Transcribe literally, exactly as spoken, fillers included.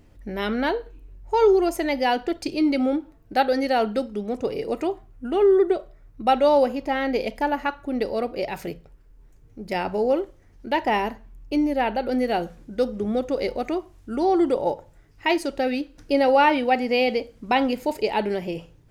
namnal hol wuro Sénégal totti inde mum daɗodiral dogdu moto e oto lolludo badowo hitande e kala hakkunde Europe e Afrique jaabowol Dakar innira daɗodiral dogdu moto e oto loludo o hayso tawi ina wawi waɗirede bange fof e aduna he